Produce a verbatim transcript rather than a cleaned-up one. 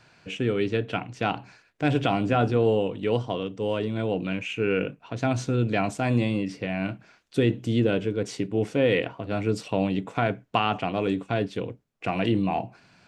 是有一些涨价，但是涨价就友好得多，因为我们是好像是两三年以前最低的这个起步费，好像是从一块八涨到了一块九，涨了一毛。